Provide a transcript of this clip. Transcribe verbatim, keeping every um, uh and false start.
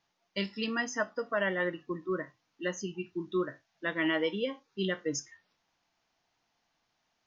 El clima es apto para la agricultura, la silvicultura, la ganadería y la pesca.